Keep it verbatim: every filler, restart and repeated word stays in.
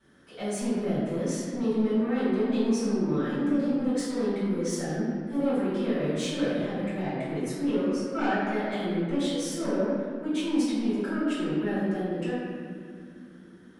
As he read this, made a memorandum in his own mind that he would explain to his son that every carriage should have a drag to its wheels, but that an ambitious soul would choose to be the coachman rather than the driver.